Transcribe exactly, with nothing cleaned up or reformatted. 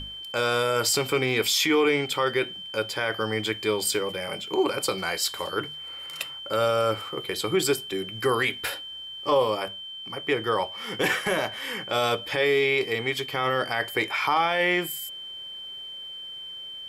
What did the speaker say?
Uh, Symphony of Shielding. Target attack or magic deals zero damage. Oh, that's a nice card. Uh, okay, so who's this dude? Gareep. Oh, I might be a girl. uh, pay a magic counter. Activate Hive.